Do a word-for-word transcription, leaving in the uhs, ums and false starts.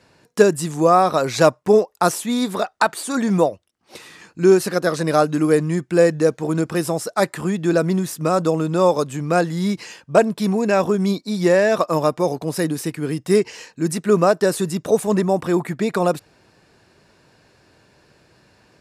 Côte d'Ivoire, Japon à suivre absolument. Le secrétaire général de l'ONU plaide pour une présence accrue de la MINUSMA dans le nord du Mali. Ban Ki-moon a remis hier un rapport au Conseil de sécurité. Le diplomate se dit profondément préoccupé quand l'absence